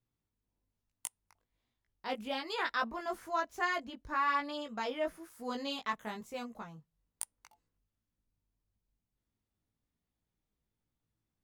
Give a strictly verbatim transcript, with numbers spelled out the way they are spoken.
Aduane a abonofoɔ taa di paa ne bayerɛ fufuo ne akranteɛ nkwan.